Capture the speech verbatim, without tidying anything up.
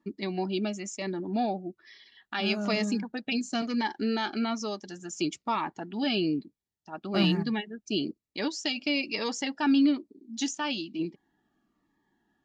eu morri, mas esse ano eu não morro. Aí foi assim que eu fui pensando na, na, nas outras, assim, tipo, ah, tá doendo, tá doendo, uhum. mas assim, eu sei que eu sei o caminho de saída, entendeu?